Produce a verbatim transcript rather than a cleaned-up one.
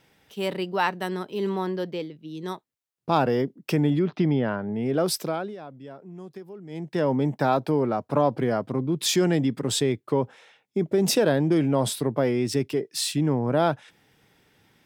che riguardano il mondo del vino. Pare che negli ultimi anni l'Australia abbia notevolmente aumentato la propria produzione di prosecco, impensierendo il nostro paese che sinora